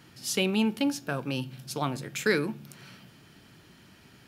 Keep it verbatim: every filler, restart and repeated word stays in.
to say mean things about me, as long as they're true.